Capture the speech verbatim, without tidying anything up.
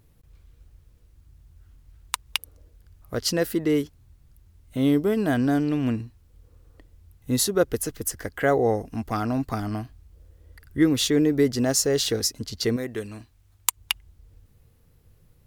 Ochina fidei enyibre na nanumun nsu be petepete kakra wo mpano mpano wiem hyew ne be gina celsius nchicheme do no